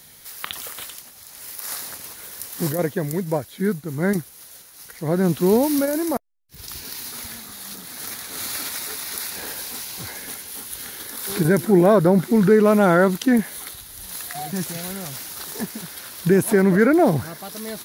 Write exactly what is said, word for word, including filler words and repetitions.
O lugar aqui é muito batido também. A cachorrada entrou meio animada. Se quiser pular, dá um pulo daí lá na árvore que... Descer não. Descer não vira não.